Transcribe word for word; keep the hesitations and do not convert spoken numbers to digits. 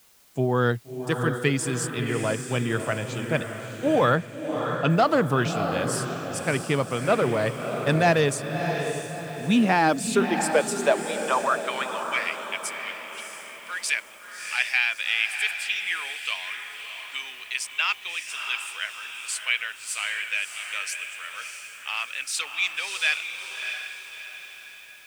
for different phases in your life when you're financially independent. Or another version of this, this kind of came up in another way, and that is we have certain expenses that we know are going away at some point. For example, I have a fifteen-year-old dog who is not going to live forever, despite our desire that he does live forever. Um, and so we know that